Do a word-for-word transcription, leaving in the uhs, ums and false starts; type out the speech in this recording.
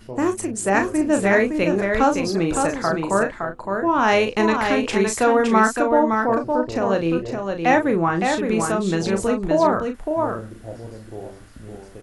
That's exactly the very thing that puzzles me, said Harcourt. Why, in a country so remarkable for fertility, everyone should be so miserably poor.